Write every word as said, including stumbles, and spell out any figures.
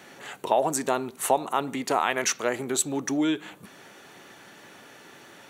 Brauchen Sie dann vom Anbieter ein entsprechendes Modul,